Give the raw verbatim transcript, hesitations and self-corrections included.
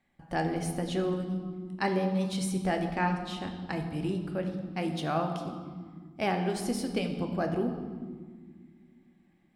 alle stagioni, alle necessità di caccia, ai pericoli, ai giochi, è allo stesso tempo quadrupede